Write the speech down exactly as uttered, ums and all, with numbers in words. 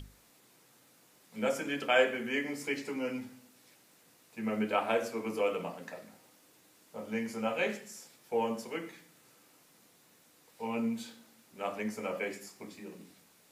Und das sind die drei Bewegungsrichtungen, die man mit der Halswirbelsäule machen kann. Nach links und nach rechts, vor und zurück und nach links und nach rechts rotieren.